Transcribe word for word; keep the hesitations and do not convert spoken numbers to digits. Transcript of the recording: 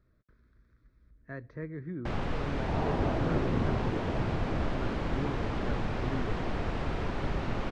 Add Tiger Who.